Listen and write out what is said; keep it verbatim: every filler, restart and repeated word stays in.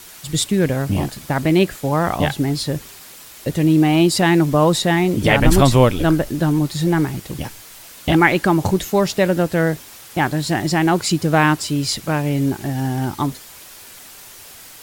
als bestuurder. Ja. Want daar ben ik voor. Als ja. mensen het er niet mee eens zijn of boos zijn. Jij ja, bent dan verantwoordelijk. Moet, dan, dan moeten ze naar mij toe. Ja. Ja. En, maar ik kan me goed voorstellen dat er... Ja, er zijn, zijn ook situaties waarin uh,